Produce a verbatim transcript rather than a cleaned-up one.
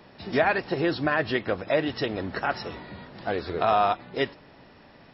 You add it to his magic of editing and cutting. Uh, it